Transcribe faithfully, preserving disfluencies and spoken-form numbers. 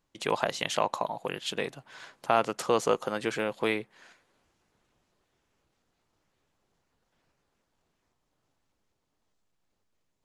啤酒、海鲜烧烤或者之类的，它的特色可能就是会，